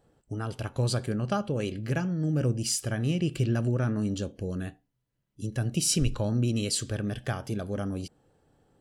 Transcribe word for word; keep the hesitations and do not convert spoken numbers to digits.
Un'altra cosa che ho notato è il gran numero di stranieri che lavorano in Giappone. In tantissimi combini e supermercati lavorano gli